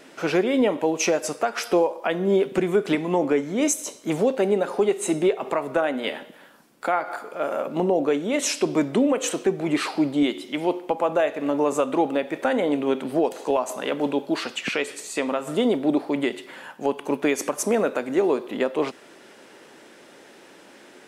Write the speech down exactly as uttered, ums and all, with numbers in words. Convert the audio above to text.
К ожирениям получается так, что они привыкли много есть, и вот они находят себе оправдание. Как э, много есть, чтобы думать, что ты будешь худеть. И вот попадает им на глаза дробное питание, они думают, вот, классно, я буду кушать шесть-семь раз в день и буду худеть. Вот крутые спортсмены так делают, я тоже.